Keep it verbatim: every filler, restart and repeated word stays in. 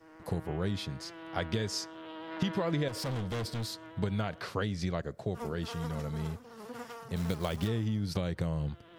corporations. I guess he probably has some investors, but not crazy like a corporation. You know what I mean? And but like, yeah, he was like, um,